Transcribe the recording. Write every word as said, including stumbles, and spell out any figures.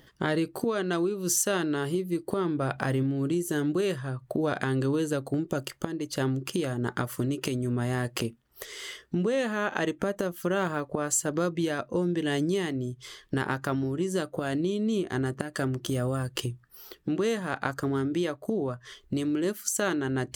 Alikuwa na wivu sana hivi kwamba alimuuliza mbweha kuwa angeweza kumpa kipande cha mkia na afunike nyuma yake. Mbweha alipata furaha kwa sababu ya ombi la nyani na akamuuliza kwa nini anataka mkia wake. Mbweha akamwambia kuwa ni mrefu sana na